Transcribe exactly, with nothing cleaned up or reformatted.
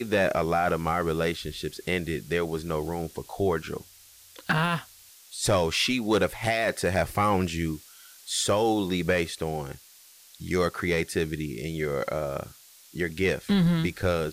that a lot of my relationships ended, there was no room for cordial. Ah. So she would have had to have found you solely based on your creativity and your uh your gift, mm-hmm. because